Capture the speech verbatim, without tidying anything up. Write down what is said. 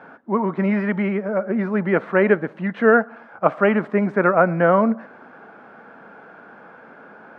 We can easily be, uh, easily be afraid of the future, afraid of things that are unknown.